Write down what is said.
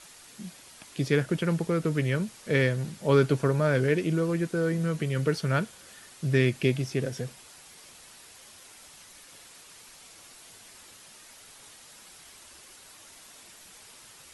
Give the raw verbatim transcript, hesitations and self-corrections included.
quisiera escuchar un poco de tu opinión eh, o de tu forma de ver, y luego yo te doy mi opinión personal de qué quisiera hacer.